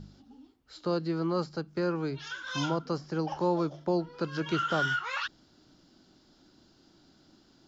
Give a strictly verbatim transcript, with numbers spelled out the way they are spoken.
сто девяносто первый мотострелковый полк таджикистан